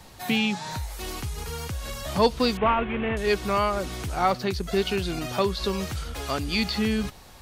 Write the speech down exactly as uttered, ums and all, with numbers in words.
be hopefully vlogging it. If not, I'll take some pictures and post them on YouTube.